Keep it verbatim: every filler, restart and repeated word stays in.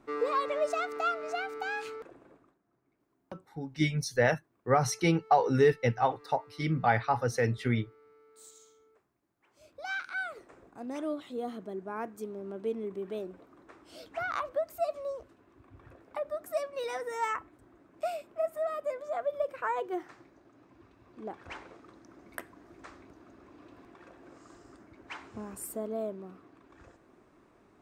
Yeah, مش هفتح مش هفتح. Pugin's death, Ruskin outlived and outtalked him by half a century. لا أنا روح يا هبل بعدي من ما بين البيبان. لا أرجوك سيبني أرجوك سيبني لو سمحت لو سمحت أنا مش هعمل لك حاجة. لا مع السلامة.